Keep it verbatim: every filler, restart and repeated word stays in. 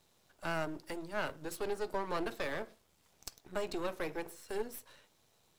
Um, and yeah, this one is a Gourmand Affair by Dua Fragrances.